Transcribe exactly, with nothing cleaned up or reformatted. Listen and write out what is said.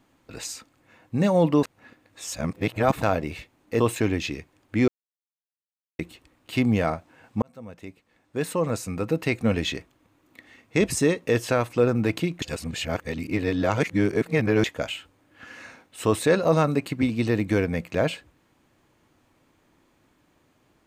Ne olduğu semtgraf tarih, sosyoloji, biyoloji, kimya, matematik ve sonrasında da teknoloji. Hepsi etraflarındaki şarkeli ile lahgü öfkenlere çıkar. Sosyal alandaki bilgileri görenekler,